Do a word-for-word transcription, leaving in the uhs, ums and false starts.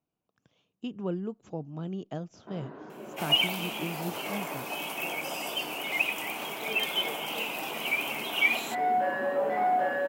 It will look for money elsewhere, starting with English classes.